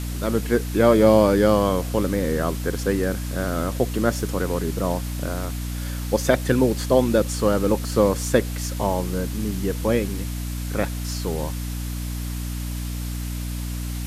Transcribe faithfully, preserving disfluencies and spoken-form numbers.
Nej, men jag, jag, jag håller med i allt det du säger. Eh, hockeymässigt har det varit bra. Eh, och sett till motståndet så är väl också sex av nio poäng rätt så